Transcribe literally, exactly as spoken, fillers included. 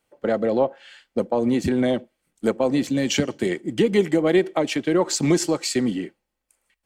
приобрело дополнительные, дополнительные черты. Гегель говорит о четырех смыслах семьи.